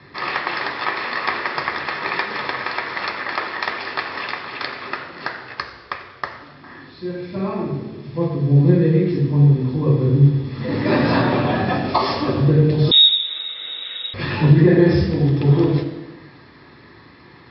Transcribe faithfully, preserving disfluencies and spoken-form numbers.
Cher Charles, je crois que mon vrai mérite, c'est de prendre le micro à Paris. En tout cas, merci pour vos propos.